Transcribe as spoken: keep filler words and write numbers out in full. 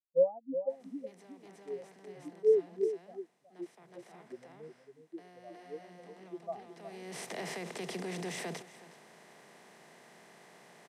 To jest efekt jakiegoś doświadczenia.